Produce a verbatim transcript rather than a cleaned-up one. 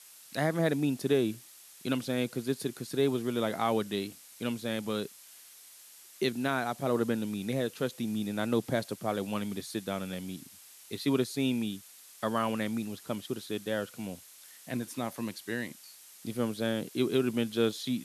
I haven't had a meeting today. You know what I'm saying? Because because today was really like our day. You know what I'm saying? But if not, I probably would have been in the meeting. They had a trustee meeting, and I know Pastor probably wanted me to sit down in that meeting. If she would have seen me around when that meeting was coming, she would have said, Darius, come on. And it's not from experience. You feel what I'm saying? It, it would have been just, she